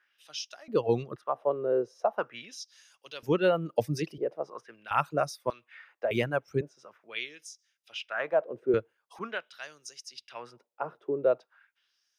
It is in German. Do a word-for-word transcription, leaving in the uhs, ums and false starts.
Versteigerung, und zwar von äh, Sotheby's. Und da wurde dann offensichtlich etwas aus dem Nachlass von Diana, Princess of Wales, versteigert und für hundertdreiundsechzigtausendachthundert